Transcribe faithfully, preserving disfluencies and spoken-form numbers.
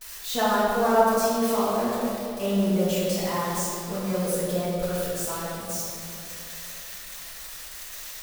Shall I pour out to you, Father? Amy ventured to ask when there was again perfect silence.